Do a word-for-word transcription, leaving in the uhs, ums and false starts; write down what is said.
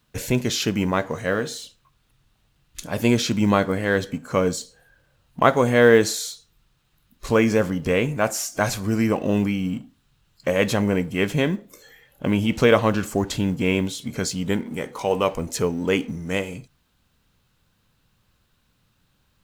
I think it should be Michael Harris. I think it should be Michael Harris because Michael Harris plays every day. That's that's really the only edge I'm going to give him. I mean, he played one hundred fourteen games because he didn't get called up until late May.